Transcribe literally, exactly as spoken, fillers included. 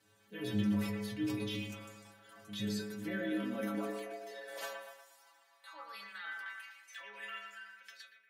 There's a duplicate. It's a duplicate gene, which is very unlike Wildcat. Totally not. Totally not.